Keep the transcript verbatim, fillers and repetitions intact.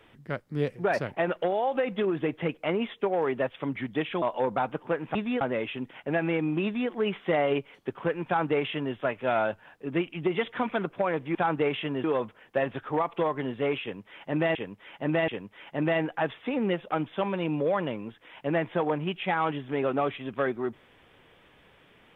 Got, yeah, right. Sorry. And all they do is they take any story that's from judicial or about the Clinton Foundation, and then they immediately say the Clinton Foundation is like a, they they just come from the point of view Foundation is of that it's a corrupt organization, and then and then and then I've seen this on so many mornings, and then so when he challenges me, I go, no, she's a very good